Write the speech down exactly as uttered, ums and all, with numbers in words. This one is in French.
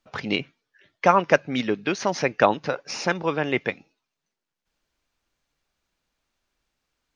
Priné, quarante-quatre mille deux cent cinquante Saint-Brevin-les-Pins